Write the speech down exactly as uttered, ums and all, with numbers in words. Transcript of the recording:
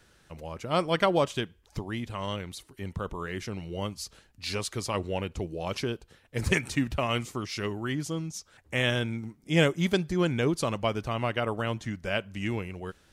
I'm watching. I, like I watched it three times in preparation. Once just because I wanted to watch it, and then two times for show reasons. And you know, even doing notes on it by the time I got around to that viewing, where